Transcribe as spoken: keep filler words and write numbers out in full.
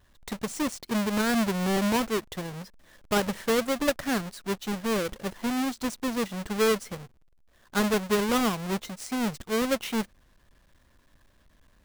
to persist in demanding more moderate terms by the favourable accounts which he heard of Henry's disposition towards him, and of the alarm which had seized all the chief